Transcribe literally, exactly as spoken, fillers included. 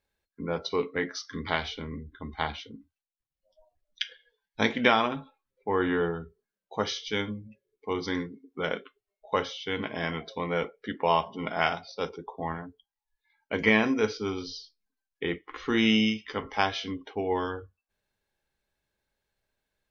And that's what makes compassion compassion. Thank you, Donna, for your question, posing that question, and it's one that people often ask at the corner. Again, this is a pre-compassion tour